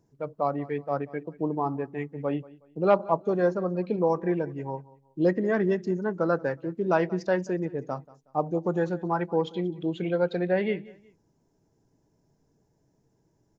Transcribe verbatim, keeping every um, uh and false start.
जब तारीफे तारीफे को पुल मान देते हैं कि भाई मतलब अब तो जैसे बंदे की लॉटरी लगी हो। लेकिन यार ये चीज ना गलत है, क्योंकि लाइफ स्टाइल सही नहीं रहता। अब देखो जैसे तुम्हारी पोस्टिंग दूसरी जगह चली जाएगी।